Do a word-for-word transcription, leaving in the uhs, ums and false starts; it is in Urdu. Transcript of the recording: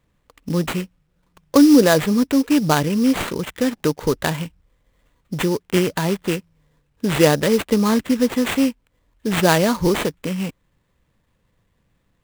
مجھے ان ملازمتوں کے بارے میں سوچ کر دکھ ہوتا ہے جو اے آئی کے زیادہ استعمال کی وجہ سے ضائع ہو سکتے ہیں۔